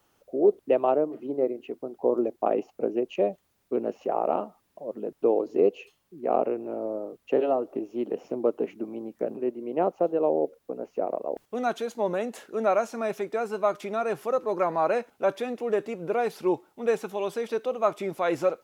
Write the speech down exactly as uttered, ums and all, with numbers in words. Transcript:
Demarăm vineri începând cu orele paisprezece până seara, orele douăzeci, iar în celelalte zile, sâmbătă și duminică, de dimineața de la opt până seara la opt. În acest moment, în Arad se mai efectuează vaccinare fără programare la centrul de tip drive-thru, unde se folosește tot vaccin Pfizer.